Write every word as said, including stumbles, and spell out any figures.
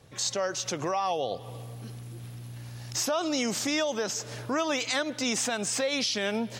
starts to growl. Suddenly you feel this really empty sensation